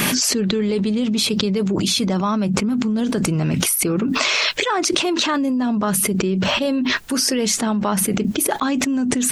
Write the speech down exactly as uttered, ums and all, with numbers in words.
sürdürülebilir bir şekilde bu işi devam ettirme, bunları da dinlemek istiyorum. Birazcık hem kendinden bahsedip hem bu süreçten bahsedip bizi aydınlatırsa